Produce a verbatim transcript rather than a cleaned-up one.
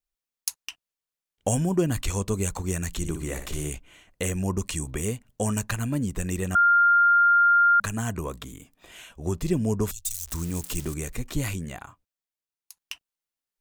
O mundu ena kihoto gya kugia na kindu giake, e mundu kiumbe ona kana manyitanire na kana andu angi. Gutire mundu tunywo kindu giake kia hinya.